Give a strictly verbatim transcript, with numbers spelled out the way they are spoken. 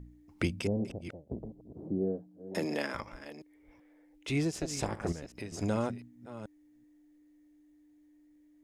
begin to here and now. And Jesus' sacrament is not